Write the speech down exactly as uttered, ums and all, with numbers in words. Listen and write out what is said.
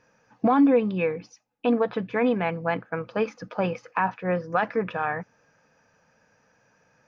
Wandering years, in which a journeyman went from place to place after his lacquer jar.